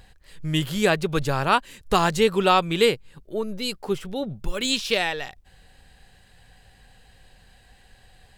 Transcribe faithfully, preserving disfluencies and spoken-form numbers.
मिगी अज्ज बजारा ताजे गुलाब मिले। उं'दी खुशबू बड़ी शैल ऐ।